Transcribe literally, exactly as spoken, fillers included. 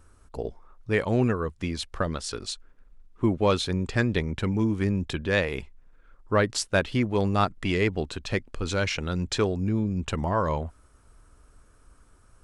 the owner of these premises, who was intending to move in today, writes that he will not be able to take possession until noon tomorrow.